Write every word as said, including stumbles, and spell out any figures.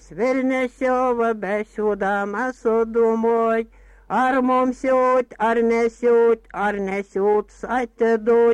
Svirnesiova besiūdama sudumoj, ar mums jūt, ar nesjūt, ar nesjūts atidūt.